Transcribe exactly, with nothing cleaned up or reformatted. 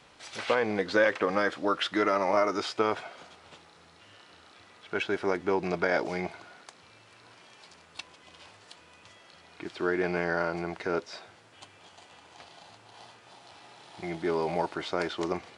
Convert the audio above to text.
I find an X-Acto knife works good on a lot of this stuff, especially if I like building the bat wing. Gets right in there on them cuts. You can be a little more precise with them.